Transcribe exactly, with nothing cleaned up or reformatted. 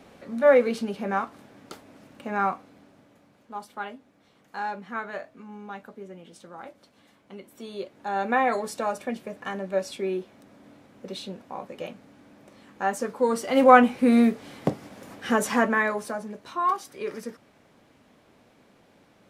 very recently came out. Came out last Friday. Um, however, my copy has only just arrived, and it's the uh, Mario All-Stars twenty-fifth Anniversary edition of the game. Uh, so of course, anyone who has had Mario All-Stars in the past, it was a